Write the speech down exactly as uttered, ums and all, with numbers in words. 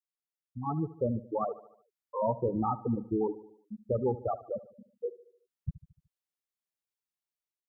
Non-Hispanic whites are also not the majority in several Southwestern states.